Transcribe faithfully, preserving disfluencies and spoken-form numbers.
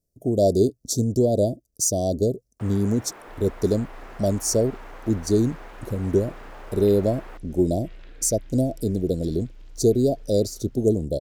കൂടാതെ ചിന്ദ്വാര, സാഗർ, നീമുച്ച്, രത്ലം, മന്ദ്സൗർ, ഉജ്ജയിൻ, ഖണ്ഡ്വ, രേവ, ഗുണ, സത്ന എന്നിവിടങ്ങളിലും ചെറിയ എയർ സ്ട്രിപ്പുകളുണ്ട്.